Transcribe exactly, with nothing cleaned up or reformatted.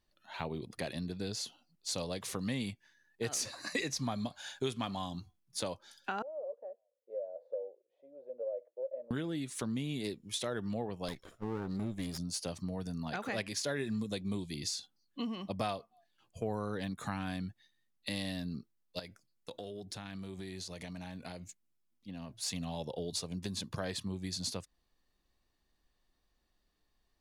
how we got into this. So like for me, it's oh. it's my it was my mom. So oh, okay. Yeah, so she was into like and really for me it started more with like horror movies and stuff more than like okay. like it started in like movies mm-hmm. about horror and crime and like the old time movies. Like I mean I I've you know seen all the old stuff and Vincent Price movies and stuff.